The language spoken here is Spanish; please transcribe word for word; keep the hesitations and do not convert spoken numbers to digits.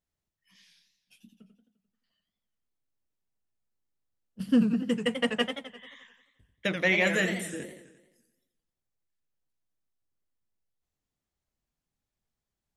Te pegas el...